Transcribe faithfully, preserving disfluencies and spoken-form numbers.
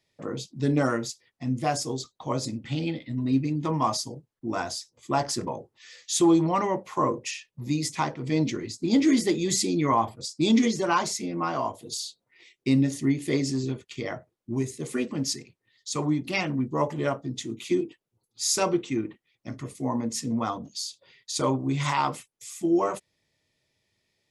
the nerves and vessels, causing pain and leaving the muscle less flexible. So we want to approach these type of injuries, the injuries that you see in your office, the injuries that I see in my office, in the three phases of care with the frequency. So we, again, we broke it up into acute, subacute, and performance and wellness. So we have four